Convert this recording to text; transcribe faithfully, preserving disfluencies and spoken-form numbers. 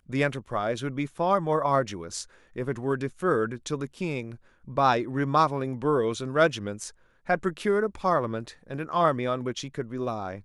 The enterprise would be far more arduous if it were deferred till the king, by remodeling boroughs and regiments, had procured a parliament and an army on which he could rely.